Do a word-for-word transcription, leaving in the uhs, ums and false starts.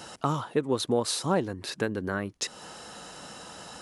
Ah, it was more silent than the night.